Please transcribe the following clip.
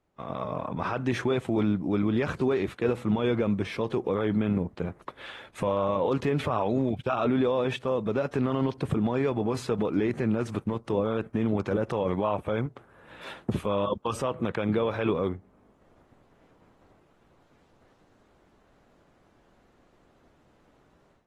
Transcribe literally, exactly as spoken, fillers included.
آه، محدش واقف وال... وال... واليخت واقف كده في المية جنب الشاطئ قريب منه وبتاع. فقلت ينفع اعوم وبتاع، قالوا لي اه قشطة. بدأت ان انا انط في المية، ببص ب... لقيت الناس بتنط ورايا اتنين وتلاتة واربعة، فاهم؟ فبسطنا، كان جو حلو قوي.